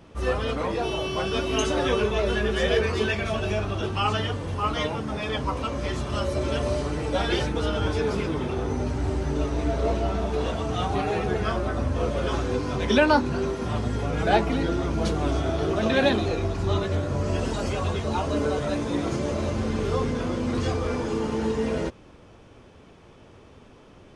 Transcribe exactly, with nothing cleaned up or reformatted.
ഇല്ലണ്ണ ബാക്കിൽ വണ്ടി വരാൻ